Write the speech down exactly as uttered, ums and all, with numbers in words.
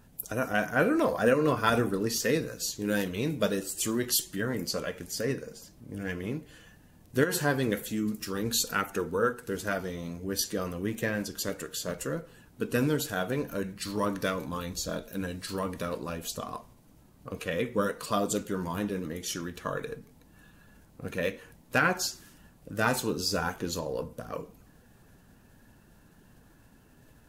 I don't, I, I don't know. I don't know how to really say this. You know what I mean? But it's through experience that I could say this. You know what I mean? There's having a few drinks after work. There's having whiskey on the weekends, et cetera, et cetera. But then there's having a drugged out mindset and a drugged out lifestyle. Okay? Where it clouds up your mind and makes you retarded. Okay? That's, that's what Zach is all about.